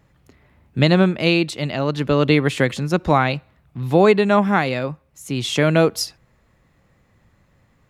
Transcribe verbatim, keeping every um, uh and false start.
Minimum age and eligibility restrictions apply. Void in Ohio. See show notes